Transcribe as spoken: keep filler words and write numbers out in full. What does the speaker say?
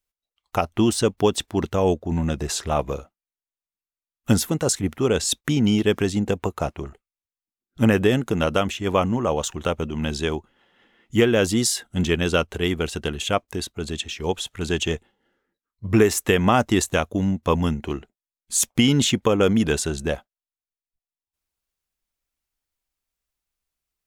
ca tu să poți purta o cunună de slavă. În Sfânta Scriptură, spinii reprezintă păcatul. În Eden, când Adam și Eva nu l-au ascultat pe Dumnezeu, El le-a zis, în Geneza trei, versetele șaptesprezece și optsprezece, blestemat este acum pământul, spini și pălămidă să-ți dea.